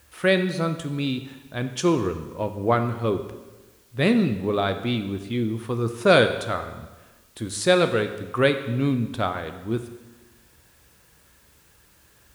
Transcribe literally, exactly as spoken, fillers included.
friends unto me and children of one hope. Then will I be with you for the third time, to celebrate the great noontide with